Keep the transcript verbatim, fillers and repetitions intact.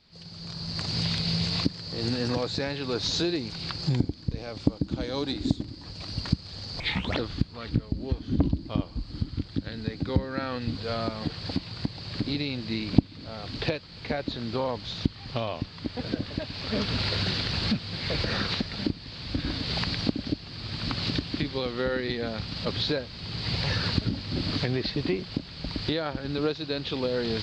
In, in Los Angeles City, yeah. they have uh, coyotes, like a wolf, oh. and they go around uh, eating the uh, pet cats and dogs. Oh. People are very uh, upset. In the city? Yeah, in the residential areas.